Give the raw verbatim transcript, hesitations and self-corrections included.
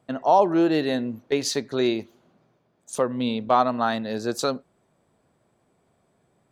and all rooted in basically, for me, bottom line is it's a